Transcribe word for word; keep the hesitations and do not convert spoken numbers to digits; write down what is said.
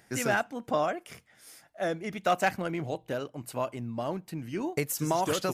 im Apple Park. Ähm, ich bin tatsächlich noch in meinem Hotel, und zwar in Mountain View. Jetzt das machst du das